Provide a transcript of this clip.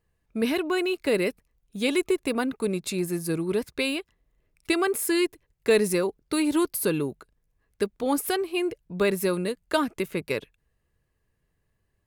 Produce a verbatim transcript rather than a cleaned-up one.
مہربٲنی کٔرتھ ییٚلہ تہ تمن کنہ چیزٕچ ضروٗرت پیٚیہِ تمن سۭتۍ کٔرزیٚو تُہۍ رُت سلوک تہٕ پونٛسن ہٕنٛدۍ بٔرزیٚو نہٕ کانٛہہ تہ فکر۔